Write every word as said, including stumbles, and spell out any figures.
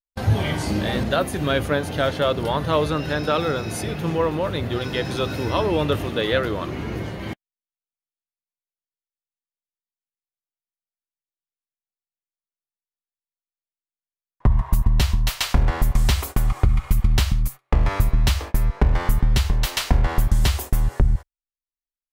And that's it, my friends. Cash out one thousand ten dollars and see you tomorrow morning during episode two. Have a wonderful day, everyone.